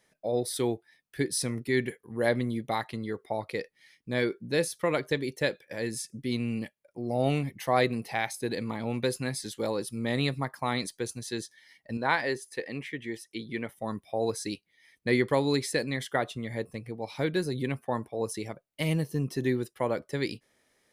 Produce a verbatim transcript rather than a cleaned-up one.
also put some good revenue back in your pocket. Now, this productivity tip has been long tried and tested in my own business as well as many of my clients' businesses, and that is to introduce a uniform policy. Now, you're probably sitting there scratching your head thinking, well, how does a uniform policy have anything to do with productivity?